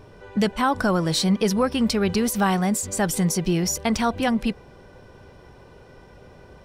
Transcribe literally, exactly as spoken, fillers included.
The PAL Coalition is working to reduce violence, substance abuse, and help young people